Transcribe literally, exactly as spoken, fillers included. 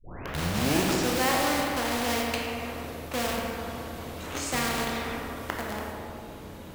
So that one kind of like the sound of a